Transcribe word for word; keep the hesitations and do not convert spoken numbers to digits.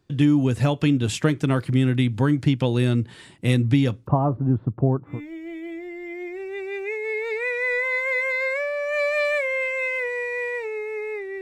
do with helping to strengthen our community, bring people in, and be a positive support for.